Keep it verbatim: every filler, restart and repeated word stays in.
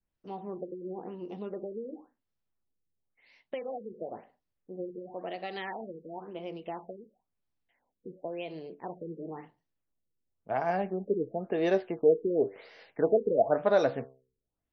No, es muy pequeño, es muy pequeño, pero es un hogar. Yo viajo para Canadá desde, desde mi casa y estoy en Argentina. Ah, qué interesante. Vieras que creo que, creo que al trabajar para las empresas